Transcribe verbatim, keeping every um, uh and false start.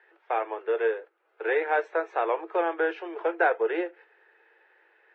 فرماندار ری هستن. سلام میکنم بهشون. میخوایم درباره